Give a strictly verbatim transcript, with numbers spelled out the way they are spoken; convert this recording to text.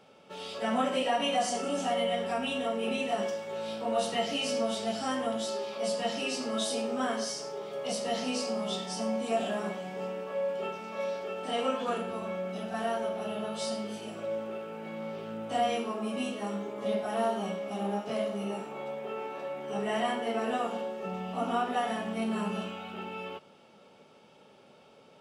La muerte y la vida se cruzan en el camino, mi vida, como espejismos lejanos, espejismos sin más, espejismos sin tierra. Traigo el cuerpo preparado para la ausencia. Traigo mi vida preparada para la pérdida. ¿Hablarán de valor o no hablarán de nada?